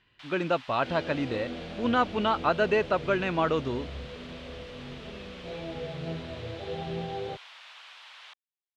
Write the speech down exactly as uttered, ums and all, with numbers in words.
ಗಳಿಂದ ಪಾಠ ಕಲಿದೆ ಪುನಃ ಪುನಃ ಅದದೇ ತಪ್ಪುಗಳನ್ನೇ ಮಾಡೋದು